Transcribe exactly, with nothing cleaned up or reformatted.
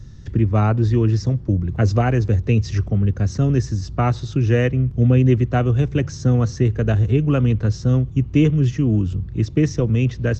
privados e hoje são públicos. As várias vertentes de comunicação nesses espaços sugerem uma inevitável reflexão acerca da regulamentação e termos de uso, especialmente das